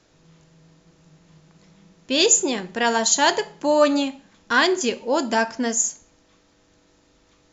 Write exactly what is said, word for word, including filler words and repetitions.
песня про лошадок пони andy o darkness